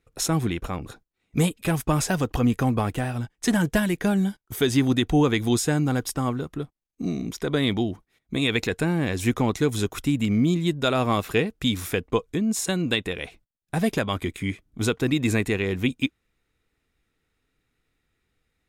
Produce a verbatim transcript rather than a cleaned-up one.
sans vous les prendre. Mais quand vous pensez à votre premier compte bancaire, tu sais, dans le temps à l'école, là, vous faisiez vos dépôts avec vos scènes dans la petite enveloppe. Là. Hum, c'était bien beau. Mais avec le temps, ce vieux compte-là vous a coûté des milliers de dollars en frais, puis vous ne faites pas une scène d'intérêt. Avec la Banque Q, vous obtenez des intérêts élevés et